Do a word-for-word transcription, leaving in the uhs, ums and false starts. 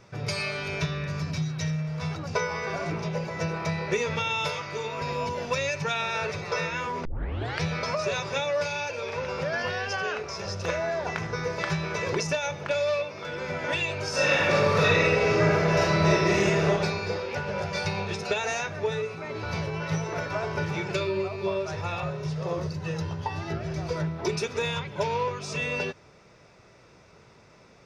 Me and my way riding down South Colorado, West Texas town. We stopped over in San Jose, just about halfway. You know it was the hottest part of the day. We took them horses.